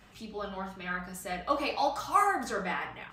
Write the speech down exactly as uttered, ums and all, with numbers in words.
people in North America said, okay, all carbs are bad now.